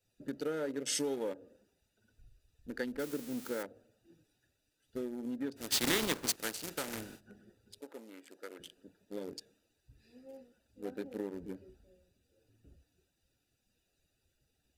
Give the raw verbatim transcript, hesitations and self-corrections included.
Петра Ершова на конька-горбунка, что в небесных селениях, и спроси там, сколько мне еще, короче, плавать в этой проруби.